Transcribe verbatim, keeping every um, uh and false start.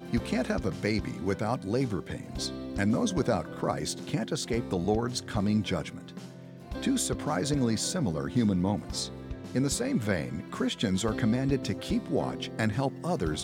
You can't have a baby without labor pains, and those without Christ can't escape the Lord's coming judgment. Two surprisingly similar human moments. In the same vein, Christians are commanded to keep watch and help others